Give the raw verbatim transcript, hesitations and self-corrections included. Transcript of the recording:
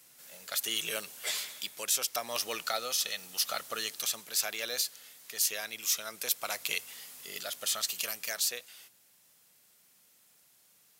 en Castilla y León, y por eso estamos volcados en buscar proyectos empresariales que sean ilusionantes para que eh, las personas que quieran quedarse